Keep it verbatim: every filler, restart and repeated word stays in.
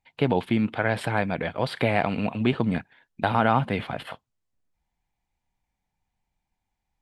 cái bộ phim Parasite mà đoạt Oscar, ông ông, ông biết không nhỉ? Đó đó thì phải